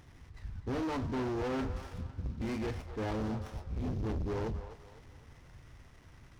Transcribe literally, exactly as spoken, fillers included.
One of the world's biggest problems is the growth